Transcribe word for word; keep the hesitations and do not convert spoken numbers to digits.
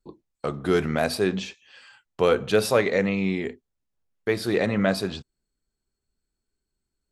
a good message. But just like any, basically any message